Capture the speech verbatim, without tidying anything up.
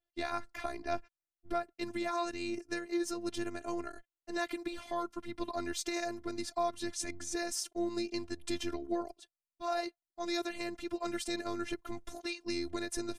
yeah, kinda. But in reality, there is a legitimate owner, and that can be hard for people to understand when these objects exist only in the digital world. But on the other hand, people understand ownership completely when it's in the